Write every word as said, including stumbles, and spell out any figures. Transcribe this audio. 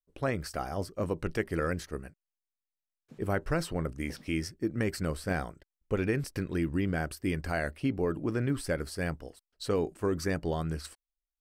playing styles of a particular instrument. If I press one of these keys, it makes no sound, but it instantly remaps the entire keyboard with a new set of samples. So, for example, on this